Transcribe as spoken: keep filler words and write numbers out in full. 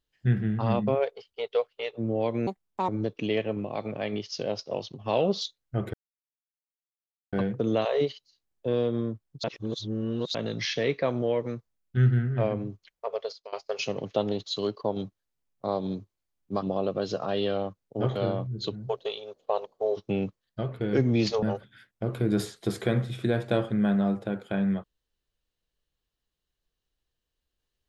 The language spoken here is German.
Mhm, mhm. Aber ich gehe doch jeden Morgen mit leerem Magen eigentlich zuerst aus dem Haus. Okay. Hab vielleicht ähm, nur einen Shake am Morgen, Mhm, mhm. ähm, aber das war's dann schon. Und dann, wenn ich zurückkomme, ähm, normalerweise Eier Okay, oder so okay. Proteinpfannkuchen, Okay. irgendwie Ja. so. Okay, das, das könnte ich vielleicht auch in meinen Alltag reinmachen.